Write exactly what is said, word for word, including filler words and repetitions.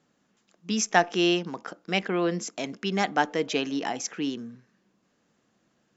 bistake macarons and Peanut Butter Jelly Ice cream